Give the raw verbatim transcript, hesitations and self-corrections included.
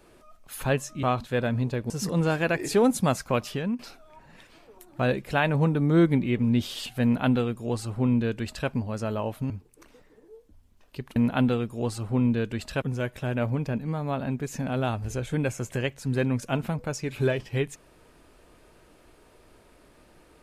Falls ihr fragt, wer da im Hintergrund ist, ist unser Redaktionsmaskottchen. Weil kleine Hunde mögen eben nicht, wenn andere große Hunde durch Treppenhäuser laufen. Gibt wenn andere große Hunde durch Treppen. Unser kleiner Hund dann immer mal ein bisschen Alarm. Es ist ja schön, dass das direkt zum Sendungsanfang passiert. Vielleicht hält es